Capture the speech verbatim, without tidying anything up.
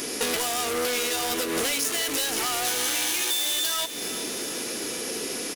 Worry all the place in the heart.